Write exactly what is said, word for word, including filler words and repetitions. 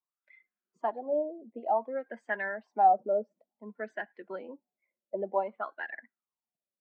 Suddenly, the elder at the center smiled most imperceptibly, and the boy felt better.